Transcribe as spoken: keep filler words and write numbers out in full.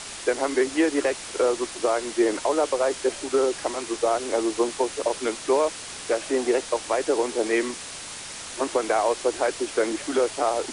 Dann haben wir hier direkt äh, sozusagen den Aula-Bereich der Schule, kann man so sagen, also so einen großen offenen Floor. Da stehen direkt auch weitere Unternehmen und von da aus verteilt sich dann die Schülerschar